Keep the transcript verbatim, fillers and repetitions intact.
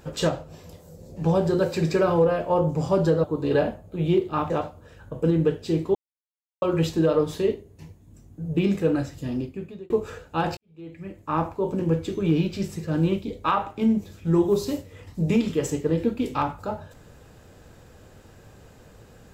अच्छा बहुत ज़्यादा चिड़चिड़ा हो रहा है और बहुत ज़्यादा को दे रहा है, तो ये आप, आप अपने बच्चे को और रिश्तेदारों से डील करना सिखाएंगे। क्योंकि देखो आज की डेट में आपको अपने बच्चे को यही चीज़ सिखानी है कि आप इन लोगों से डील कैसे करें, क्योंकि आपका